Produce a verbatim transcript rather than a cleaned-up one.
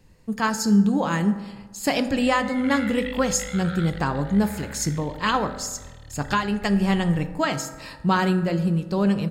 kasunduan sa empleyadong nag-request ng tinatawag na flexible hours. Sakaling tanggihan ng request, maaaring dalhin ito ng